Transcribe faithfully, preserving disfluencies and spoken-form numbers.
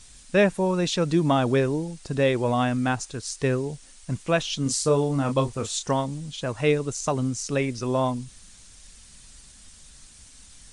Therefore they shall do my will, today while I am master still, and flesh and soul, now both are strong, shall hail the sullen slaves along.